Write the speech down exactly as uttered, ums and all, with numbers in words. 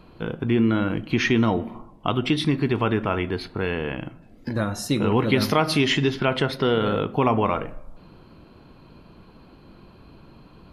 din Chișinău. Aduceți-ne câteva detalii despre da, sigur orchestrație da. și despre această colaborare.